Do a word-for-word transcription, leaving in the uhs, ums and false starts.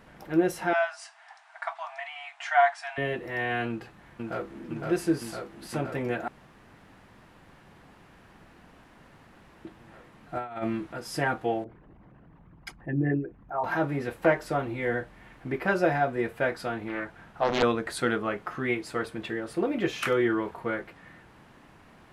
And this has a couple of MIDI tracks in it, and uh, this is uh, something that um, a sample, and then I'll have these effects on here, and because I have the effects on here, I'll be able to sort of like create source material. So let me just show you real quick.